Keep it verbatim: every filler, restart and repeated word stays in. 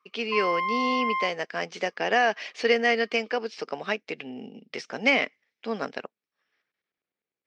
できるようにみたいな感じだから、それなりの添加物とかも入ってるんですかね？どうなんだろう？